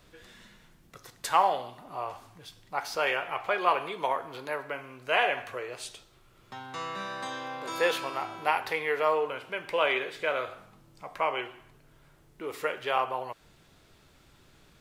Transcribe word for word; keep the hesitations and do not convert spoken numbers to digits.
But the tone, uh, just like I say, I, I played a lot of New Martins and never been that impressed. But this one, nineteen years old, and it's been played. It's got a, I'll probably do a fret job on it.